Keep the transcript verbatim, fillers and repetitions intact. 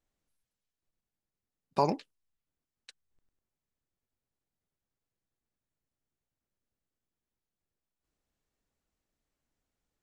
Pardon?